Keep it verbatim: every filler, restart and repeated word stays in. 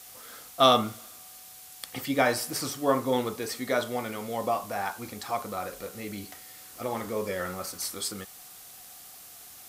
Um, if you guys, this is where I'm going with this. If you guys want to know more about that, we can talk about it, but maybe I don't want to go there unless it's there's some